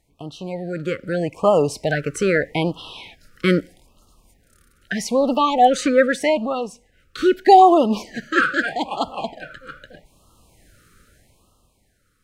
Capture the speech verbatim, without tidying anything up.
and she never would get really close, but I could see her. And, and I swear to God, all she ever said was, keep going.